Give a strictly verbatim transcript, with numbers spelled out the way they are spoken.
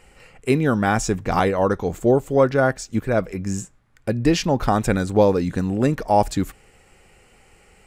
In your massive guide article for floor jacks, you could have ex additional content as well that you can link off to